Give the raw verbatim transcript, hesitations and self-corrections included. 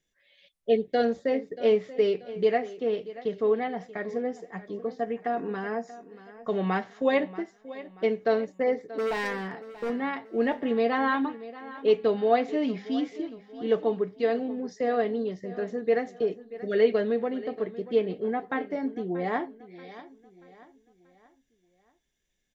Entonces, este, vieras que, que fue una de las cárceles aquí en Costa Rica más, como más fuertes. Entonces, la, una, una primera dama eh, tomó ese edificio y lo convirtió en un museo de niños. Entonces, vieras que, como le digo, es muy bonito porque tiene una parte de antigüedad.